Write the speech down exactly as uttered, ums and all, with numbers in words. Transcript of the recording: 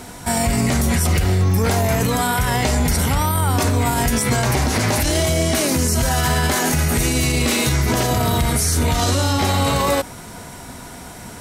Red lines, hard lines, the things that people swallow.